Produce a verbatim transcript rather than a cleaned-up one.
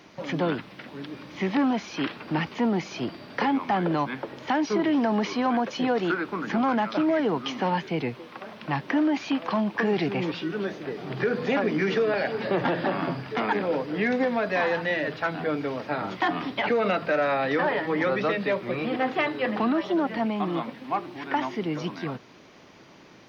集い、スズムシ、マツムシ、カンタンのさん種類の虫を持ち寄り、その鳴き声を競わせる鳴く虫コンクールです。全部優勝だからでも夕べまではねチャンピオンでもさ、今日になったら予備選でこの日のために孵化する時期を